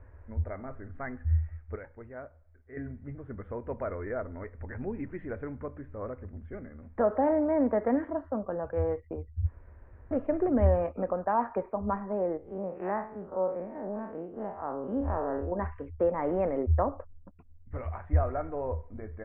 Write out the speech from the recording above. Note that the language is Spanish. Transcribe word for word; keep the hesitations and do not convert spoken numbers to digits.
otra más en Sainz, pero después ya él mismo se empezó a autoparodiar, ¿no? Porque es muy difícil hacer un plot twist ahora que funcione, ¿no? Totalmente, tenés razón con lo que decís. Por ejemplo, me, me contabas que sos más del cine clásico, ¿tenés alguna película favorita o algunas que estén ahí en el top? Pero así hablando de